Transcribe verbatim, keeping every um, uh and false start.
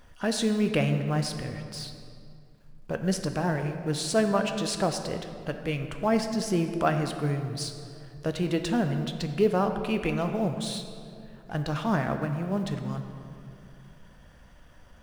I soon regained my spirits, but Mister Barry was so much disgusted at being twice deceived by his grooms that he determined to give up keeping a horse, and to hire when he wanted one.